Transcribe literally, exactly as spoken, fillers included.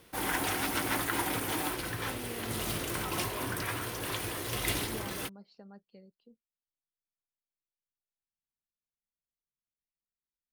Bir yerden başlamak gerekiyor.